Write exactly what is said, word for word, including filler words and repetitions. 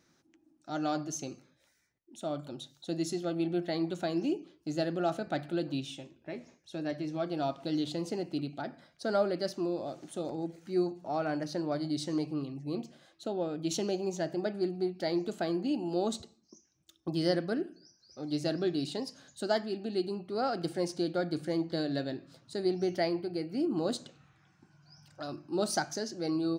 are not the same. So outcomes. So this is what we'll be trying to find the desirable of a particular decision, right? So that is what in optical decisions in a theory part. So now let us move. Uh, so hope you all understand what is decision making in games. So uh, decision making is nothing but we'll be trying to find the most desirable uh, desirable decisions, so that we'll be leading to a different state or different uh, level. So we'll be trying to get the most uh, most success when you